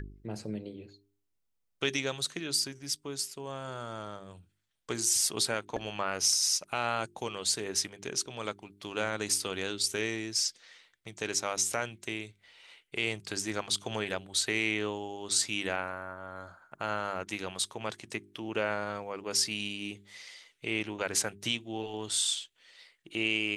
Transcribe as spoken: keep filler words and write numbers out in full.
más o menos. Pues digamos que yo estoy dispuesto a, pues, o sea, como más a conocer, si me entiendes, como la cultura, la historia de ustedes, me interesa bastante. Eh, entonces, digamos, como ir a museos, ir a, a, digamos, como arquitectura o algo así, eh, lugares antiguos.